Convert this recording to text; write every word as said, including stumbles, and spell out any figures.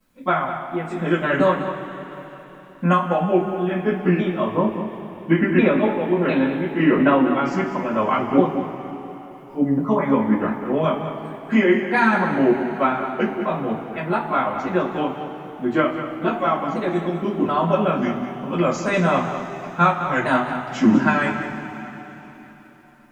Bảo Yên sẽ thấy được cái thôi. Nó có một liên kết pin ở gốc. Liên kết pin ở gốc có một thể là liên kết pin ở đầu axit hoặc là đầu alcohol. Không không ảnh hưởng gì cả, đúng không ạ? Khi ấy K bằng một và X cũng bằng một, em lắp vào sẽ được thôi. Được chưa? Lắp vào và sẽ được cái công thức của nó vẫn là gì? Vẫn là C N H trừ hai